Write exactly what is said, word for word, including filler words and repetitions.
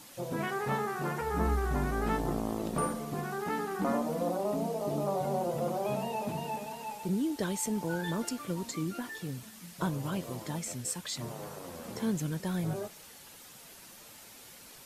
The new Dyson Ball Multi-Floor two Vacuum. Unrivaled Dyson suction. Turns on a dime.